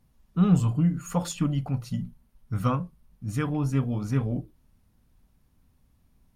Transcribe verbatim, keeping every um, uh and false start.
onze rue Forcioli Conti, vingt, zéro zéro zéro